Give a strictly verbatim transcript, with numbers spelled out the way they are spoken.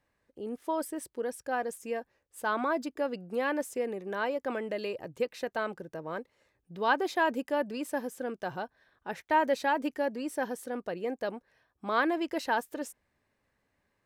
इन्फोसिस् पुरस्कारस्य सामाजिकविज्ञानस्य निर्णायकमण्डले अध्यक्षतां कृतवान्, द्वादशाधिक द्विसहस्रं तः अष्टादशाधिक द्विसहस्रं पर्यन्तं मानविकशास्त्रस्य